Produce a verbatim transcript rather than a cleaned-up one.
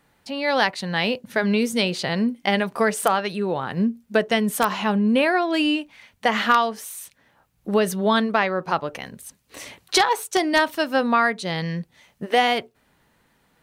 your election night from News Nation and, of course, saw that you won, but then saw how narrowly the House was won by Republicans. Just enough of a margin that